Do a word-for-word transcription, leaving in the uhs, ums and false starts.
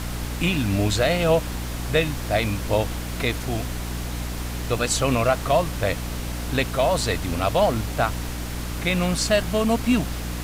il museo del tempo che fu, dove sono raccolte le cose di una volta che non servono più